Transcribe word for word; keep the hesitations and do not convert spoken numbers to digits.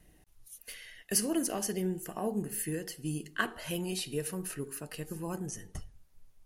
Es wurde uns außerdem vor Augen geführt, wie abhängig wir vom Flugverkehr geworden sind.